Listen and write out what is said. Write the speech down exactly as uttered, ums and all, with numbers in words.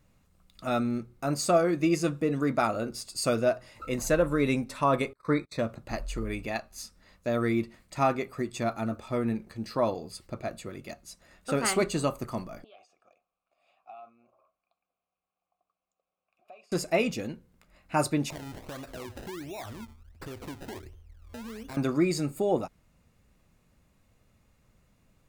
Um, and so these have been rebalanced so that instead of reading target creature perpetually gets, they read target creature and opponent controls perpetually gets. So okay. It switches off the combo. Basically. Um, Faceless Agent has been changed from a two one to a two two. Mm-hmm. And the reason for that